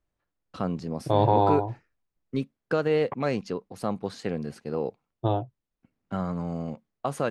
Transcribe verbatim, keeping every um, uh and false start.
感じますね。僕、あ日課で毎日お、お散歩してるんですけど、あ、はい。あのー朝